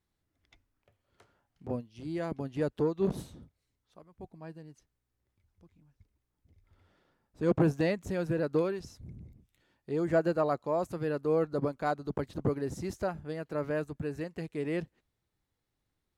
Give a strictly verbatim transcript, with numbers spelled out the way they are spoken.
Bom dia, bom dia a todos. Sobe um pouco mais, Denise. Um pouquinho mais. Senhor presidente, senhores vereadores, eu, Jader Dalla Costa, vereador da bancada do Partido Progressista, venho através do presente requerer